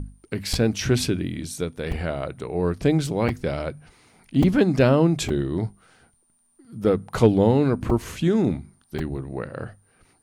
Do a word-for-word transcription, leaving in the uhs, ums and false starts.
eccentricities that they had or things like that, even down to the cologne or perfume they would wear.